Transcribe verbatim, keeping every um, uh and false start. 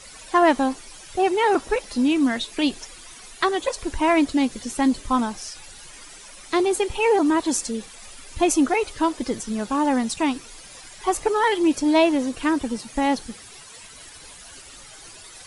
However, they have now equipped a numerous fleet, and are just preparing to make a descent upon us. And His Imperial Majesty, placing great confidence in your valour and strength, has commanded me to lay this account of his affairs before